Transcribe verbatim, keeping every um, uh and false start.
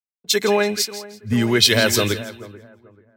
Chicken wings? Do you wish you had something?